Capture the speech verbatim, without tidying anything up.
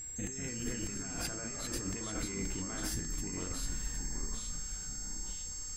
El, el, el tema salarial es el tema que, que más este,